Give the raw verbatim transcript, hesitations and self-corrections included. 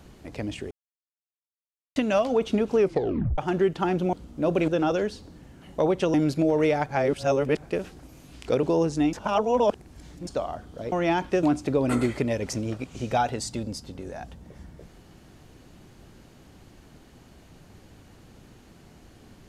chemistry. To know which nucleophore a hundred times more nobody than others, or which is more reactive, higher cellular reactive. Go to Google his name, Harold Star, right? More reactive, wants to go in and do kinetics, and he he got his students to do that.